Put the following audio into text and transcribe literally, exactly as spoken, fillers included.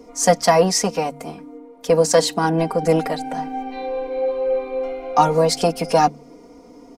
सच्चाई से कहते हैं कि वो सच मानने को दिल करता है, और वो इसलिए क्योंकि आप